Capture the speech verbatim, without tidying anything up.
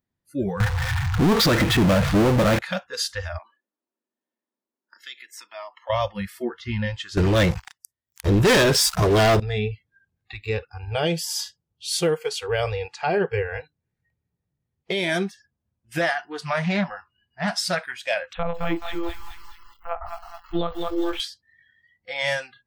four. It looks like a two by four, but I cut this down. I think it's about probably fourteen inches in length. And this allowed me to get a nice surface around the entire bearing. And that was my hammer. That sucker's got a ton of weight to it, force, and